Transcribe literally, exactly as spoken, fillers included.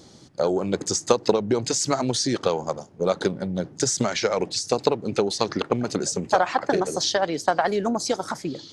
أو أنك تستطرب يوم تسمع موسيقى وهذا، ولكن أنك تسمع شعر وتستطرب أنت وصلت لقمة الاستمتاع. ترى حتى النص الشعري أستاذ علي له موسيقى خفية.